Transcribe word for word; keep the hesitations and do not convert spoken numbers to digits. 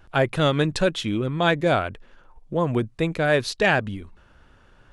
I come and touch you, and my God, one would think I have stabbed you.